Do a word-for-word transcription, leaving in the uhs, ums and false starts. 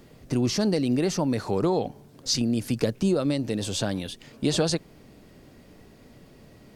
La distribución del ingreso mejoró significativamente en esos años y eso hace